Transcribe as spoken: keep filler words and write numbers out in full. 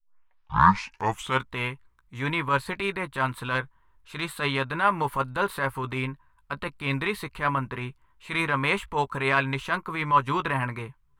ਇਸ ਅਵਸਰ ਤੇ ਯੂਨੀਵਰਸਿਟੀ ਦੇ ਚਾਂਸਲਰ ਸ਼੍ਰੀ ਸੈਯਦਨਾ ਮੁਫੱਦਲ ਸੈਫੂਦੀਨ ਅਤੇ ਕੇਂਦਰੀ ਸਿੱਖਿਆ ਮੰਤਰੀ ਸ਼੍ਰੀ ਰਮੇਸ਼ ਪੋਖਰਿਯਾਲ ਨਿਸ਼ੰਕ ਵੀ ਮੌਜੂਦ ਰਹਿਣਗੇ।